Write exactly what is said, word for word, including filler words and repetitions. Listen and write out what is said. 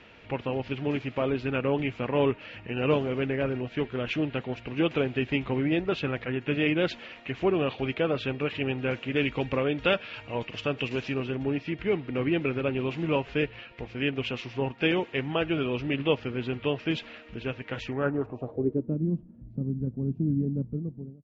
portavoces municipales de Narón y Ferrol. En Narón, el B N G denunció que la Xunta construyó treinta y cinco viviendas en la calle Telleiras que fueron adjudicadas en régimen de alquiler y compraventa a otros tantos vecinos del municipio en noviembre del año dos mil once, procediéndose a su sorteo en mayo de dos mil doce. Desde entonces, desde hace casi un año, estos adjudicatarios saben ya cuál es su vivienda, pero no pueden